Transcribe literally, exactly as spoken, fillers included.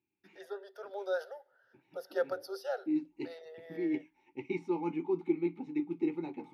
Ils ont mis tout le monde à genoux parce qu'il n'y a pas de social. Et, mais... et ils se sont rendus compte que le mec passait des coups de téléphone à quatre